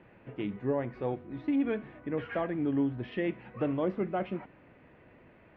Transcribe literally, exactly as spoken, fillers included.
a drawing. So you see even, you know, starting to lose the shape. The noise reduction